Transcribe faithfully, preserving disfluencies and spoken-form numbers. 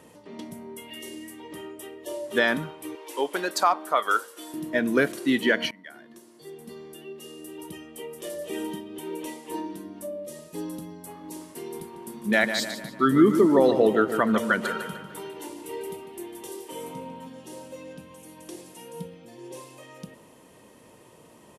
Then, open the top cover and lift the ejection guide. Next, remove the roll holder from the printer.